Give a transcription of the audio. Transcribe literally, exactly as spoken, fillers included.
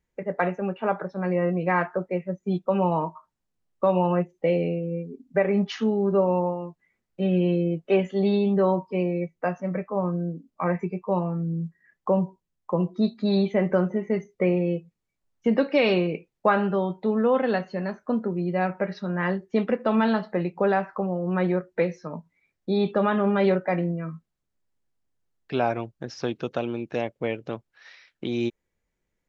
que se parece mucho a la personalidad de mi gato, que es así como, como este berrinchudo, eh, que es lindo, que está siempre con, ahora sí que con, con, con kikis. Entonces, este, siento que cuando tú lo relacionas con tu vida personal, siempre toman las películas como un mayor peso y toman un mayor cariño. Claro, estoy totalmente de acuerdo.